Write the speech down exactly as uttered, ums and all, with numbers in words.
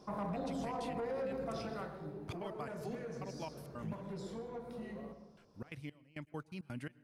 Acabamos só de ver para chegar aqui. Powered by full throttle law firm. Uma pessoa que right here on A M fourteen hundred.